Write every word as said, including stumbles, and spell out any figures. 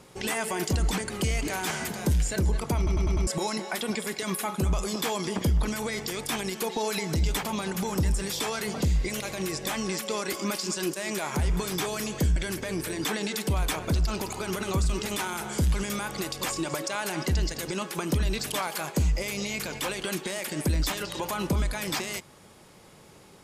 Clever ntitha kubeka kuyeka Sendikuqa phambi siboni I don't give a damn fuck noba uyintombi Call me wait yocinga nikopoli ndike kuphamba nobunde enzele shori Ingxaka ndizidani story imagine senzenga hayibo indoni I don't bang vele ndithule ndithi cwaka but xa ngiqoquka ndibona ngawusontenga Call me magnet cause niyabatsala ndithetha nje kabi nokuba ndithule ndithi cwaka Ey nigga gqola I don't back and vele ndishayela ugqiba kwani phome kanje